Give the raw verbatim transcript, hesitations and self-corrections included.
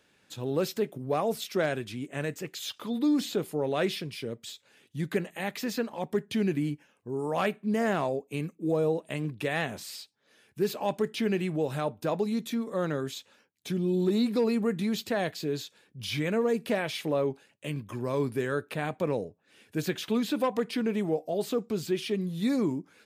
It's a holistic wealth strategy, and it's exclusive for relationships. You can access an opportunity right now in oil and gas. This opportunity will help W two earners to legally reduce taxes, generate cash flow, and grow their capital. This exclusive opportunity will also position you